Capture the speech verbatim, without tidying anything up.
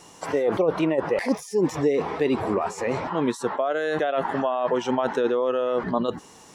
de trotinete cât sunt de periculoase? Nu mi se pare. Chiar acum o jumătate de oră m-am dat